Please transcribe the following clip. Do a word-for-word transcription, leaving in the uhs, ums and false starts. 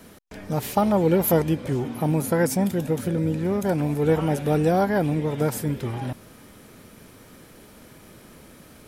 L'affanno a voler far di più, a mostrare sempre il profilo migliore, a non voler mai sbagliare, a non guardarsi intorno.